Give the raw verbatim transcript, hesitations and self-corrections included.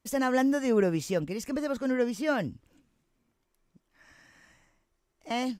Están hablando de Eurovisión. ¿Queréis que empecemos con Eurovisión? ¿Eh?